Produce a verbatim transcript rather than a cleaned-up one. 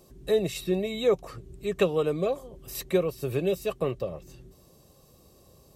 Annect-nni yakk i k-ḍelmeɣ, tekkreḍ tebniḍ tiqenṭert.